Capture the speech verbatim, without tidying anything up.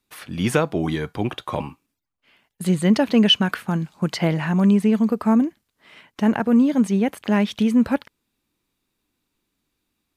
lisa boje punkt com. Sie sind auf den Geschmack von Hotelharmonisierung gekommen? Dann abonnieren Sie jetzt gleich diesen Podcast.